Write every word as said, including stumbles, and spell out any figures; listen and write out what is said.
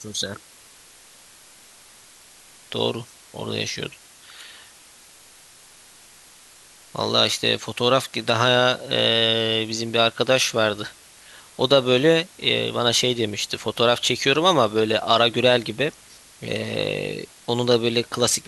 Sen. Doğru. Orada yaşıyordum. Vallahi işte fotoğraf daha e, bizim bir arkadaş vardı. O da böyle e, bana şey demişti. Fotoğraf çekiyorum ama böyle Ara Gürel gibi. E, onu da böyle klasik